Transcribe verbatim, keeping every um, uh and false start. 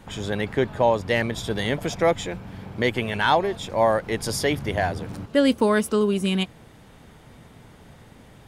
And it could cause damage to the infrastructure, making an outage, or it's a safety hazard. Billy Forrest, the Louisiana